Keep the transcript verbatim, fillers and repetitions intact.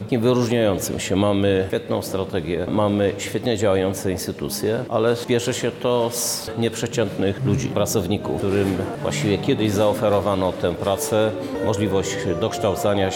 Takim wyróżniającym się. Mamy świetną strategię, mamy świetnie działające instytucje, ale bierze się to z nieprzeciętnych ludzi, pracowników, którym właściwie kiedyś zaoferowano tę pracę, możliwość dokształcania